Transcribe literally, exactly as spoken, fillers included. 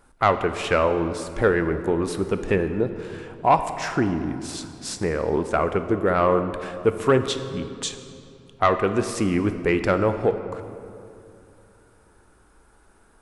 Out of shells, periwinkles with a pin. Off trees, snails out of the ground, the French eat. Out of the sea with bait on a hook.